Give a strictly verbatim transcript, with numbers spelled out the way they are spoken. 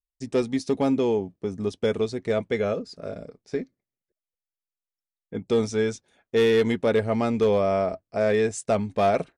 Si tú has visto cuando pues los perros se quedan pegados, ah, ¿sí? Entonces, eh, mi pareja mandó a, a estampar